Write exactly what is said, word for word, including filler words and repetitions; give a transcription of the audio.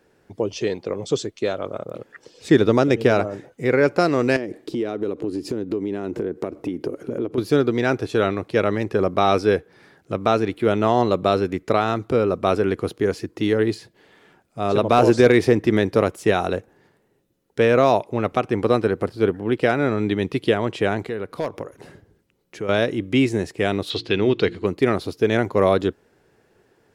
un po' il centro. Non so se è chiara la, la sì, la domanda la è chiara. Domanda. In realtà non è chi abbia la posizione dominante del partito. La, la posizione dominante ce l'hanno chiaramente la base, la base di QAnon, la base di Trump, la base delle conspiracy theories, uh, la base del risentimento razziale. Però una parte importante del partito repubblicano, non dimentichiamoci, anche la corporate, cioè i business che hanno sostenuto e che continuano a sostenere ancora oggi